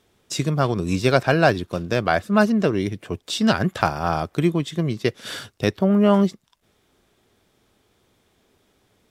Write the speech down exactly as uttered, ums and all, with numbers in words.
지금하고는 의제가 달라질 건데 말씀하신 대로 이게 좋지는 않다. 그리고 지금 이제 대통령